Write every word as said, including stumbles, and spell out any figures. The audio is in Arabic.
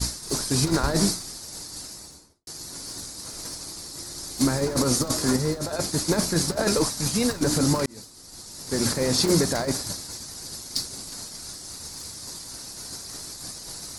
اكسجين عادي. ما هي بالظبط هي بقى بتتنفس بقى الاكسجين اللي في الميه في الخياشيم بتاعتها.